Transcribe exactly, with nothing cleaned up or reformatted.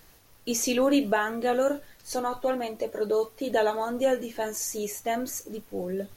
I siluri Bangalore sono attualmente prodotti dalla Mondial Defense Systems di Poole.